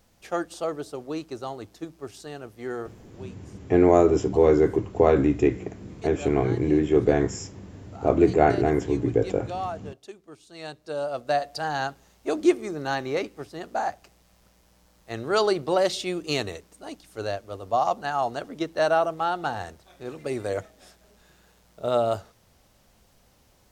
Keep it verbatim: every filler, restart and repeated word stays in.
church service a week is only two percent of your week. And while the supervisor could quietly take action on individual banks, public guidelines would be better. If God two percent of that time, He'll give you the ninety-eight percent back and really bless you in it. Thank you for that, Brother Bob. Now, I'll never get that out of my mind. It'll be there. Uh,